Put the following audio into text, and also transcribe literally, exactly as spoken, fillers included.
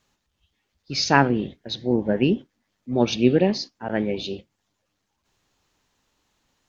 Qui savi es vulga dir, molts llibres ha de llegir.